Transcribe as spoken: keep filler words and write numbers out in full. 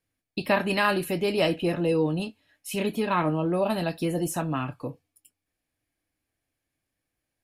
I cardinali fedeli ai Pierleoni si ritirarono allora nella chiesa di San Marco.